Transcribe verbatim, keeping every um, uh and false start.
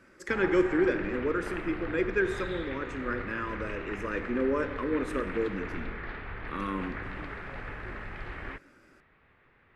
Let's kind of go through that, man. What are some people, maybe there's someone watching right now that is like, you know what, I want to start building a team. Um,